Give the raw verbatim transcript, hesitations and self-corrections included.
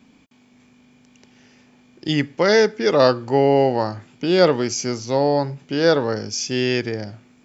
ип пирогова первый сезон первая серия